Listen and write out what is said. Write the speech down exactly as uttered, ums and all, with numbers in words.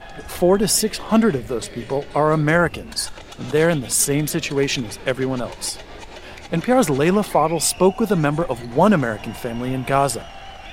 Four to six hundred of those people are Americans, and they're in the same situation as everyone else. N P R's Leila Fadel spoke with a member of one American family in Gaza.